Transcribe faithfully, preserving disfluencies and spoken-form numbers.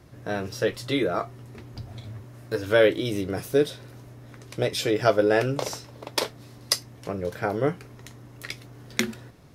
Um, so to do that, there's a very easy method. Make sure you have a lens on your camera.